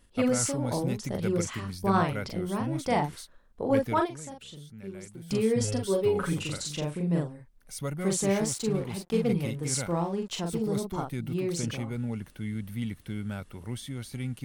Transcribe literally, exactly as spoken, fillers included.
He was so old that he was half blind and rather deaf, but with one exception, he was the dearest of living creatures to Geoffrey Miller. For Sarah Stewart had given him the sprawly, chubby little pup years ago.